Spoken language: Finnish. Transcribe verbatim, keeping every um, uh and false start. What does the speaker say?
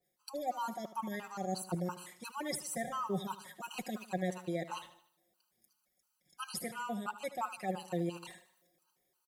Haluaa tapaamaan ja harrastamaan, ja monesti se rauha on ekakäyttäviä. Monesti rauha on ekakäyttäviä.